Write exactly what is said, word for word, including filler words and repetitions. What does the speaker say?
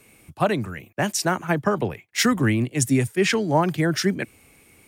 Putting green. That's not hyperbole. TruGreen is the official lawn care treatment